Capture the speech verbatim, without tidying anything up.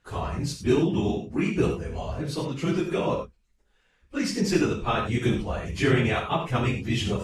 Kinds build or rebuild their lives on the truth of God. Please consider the part you can play during our upcoming Vision of